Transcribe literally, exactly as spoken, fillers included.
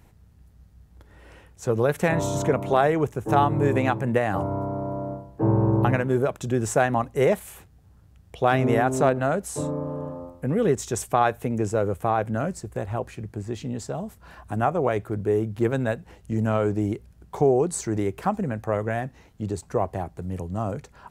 So the left hand is just going to play with the thumb moving up and down. I'm going to move up to do the same on F, playing the outside notes. And really it's just five fingers over five notes, if that helps you to position yourself. Another way could be, given that you know the chords through the accompaniment program, you just drop out the middle note.